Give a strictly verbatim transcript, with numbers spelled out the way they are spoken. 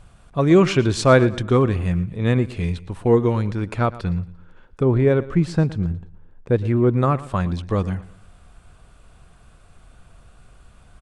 Alyosha decided to go to him in any case before going to the captain, though he had a presentiment that he would not find his brother.